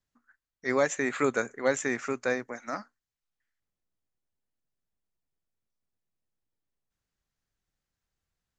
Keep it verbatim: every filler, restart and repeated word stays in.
Igual se disfruta, igual se disfruta ahí, pues, ¿no?